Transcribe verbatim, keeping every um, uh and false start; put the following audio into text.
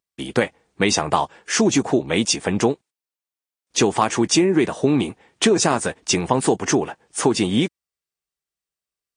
比对，没想到数据库没几分钟就发出尖锐的轰鸣，这下子警方坐不住了，凑近一